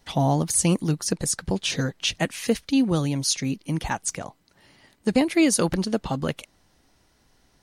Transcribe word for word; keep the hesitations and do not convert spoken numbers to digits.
hall of Saint Luke's Episcopal Church at fifty William Street in Catskill. The pantry is open to the public